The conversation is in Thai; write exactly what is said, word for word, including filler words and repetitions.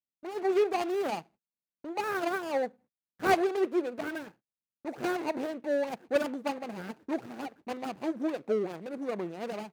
มึงกูยิ้มตอนนี้เหรอมึงบ้าแล้วข้าวพี่ไม่ได้กินเหมือนกันอ่ะลูกค้าทำเพลงกูเวลากูฟังปัญหาลูกค้ามันมาพูดกับกูไม่ได้พูดกับมึงเข้าใจปะ